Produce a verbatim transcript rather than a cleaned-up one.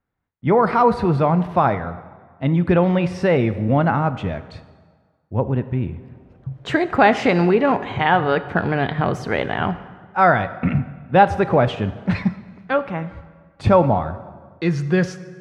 Your house was on fire, and you could only save one object. What would it be? Trick question. We don't have a permanent house right now. All right. That's the question. Okay. Tomar. Is this